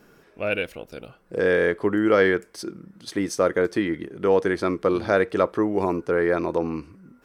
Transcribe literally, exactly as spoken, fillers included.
Vad är det för någonting då? Eh, Cordura är ju ett slitstarkare tyg. Du har till exempel Herkula Pro Hunter är en av de